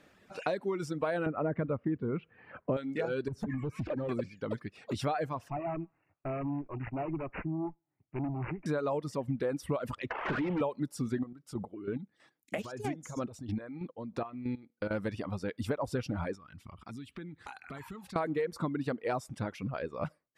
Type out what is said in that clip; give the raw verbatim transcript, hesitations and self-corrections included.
Alkohol ist in Bayern ein anerkannter Fetisch und ja. äh, deswegen wusste ich genau, dass ich dich damit kriege. Ich war einfach feiern ähm, und ich neige dazu, wenn die Musik sehr laut ist auf dem Dancefloor, einfach extrem laut mitzusingen und mitzugrölen. Echt Weil jetzt? Singen kann man das nicht nennen und dann äh, werde ich einfach sehr, ich werde auch sehr schnell heiser einfach. Also ich bin, bei fünf Tagen Gamescom bin ich am ersten Tag schon heiser.